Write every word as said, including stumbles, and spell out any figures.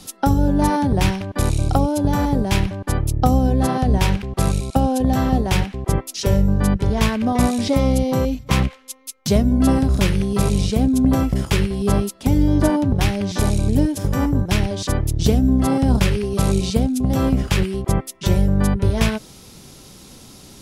Oh la la, oh la la, oh la la, oh la la. J'aime bien manger. J'aime le riz et j'aime les fruits et quel dommage. J'aime le fromage. J'aime le riz et j'aime les fruits. J'aime bien